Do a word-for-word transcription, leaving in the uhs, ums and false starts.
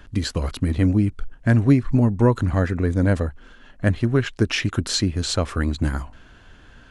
These thoughts made him weep, and weep more broken-heartedly than ever, and he wished that she could see his sufferings now.